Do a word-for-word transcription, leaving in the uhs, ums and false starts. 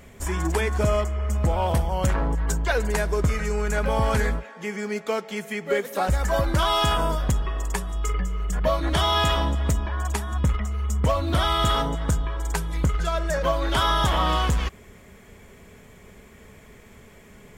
See you wake up, boy. Tell me I go give you in the morning. Give you me cocky for breakfast. But no, but no, but no, but no.